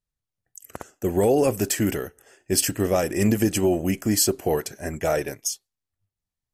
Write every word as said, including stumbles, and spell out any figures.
The role of the tutor is to provide individual weekly support and guidance.